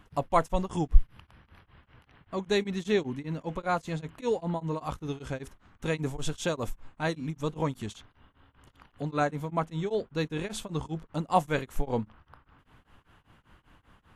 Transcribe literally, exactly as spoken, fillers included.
apart van de groep. Ook Demi de Zeeuw, die een operatie aan zijn keelamandelen achter de rug heeft, trainde voor zichzelf. Hij liep wat rondjes. Onder leiding van Martin Jol deed de rest van de groep een afwerkvorm.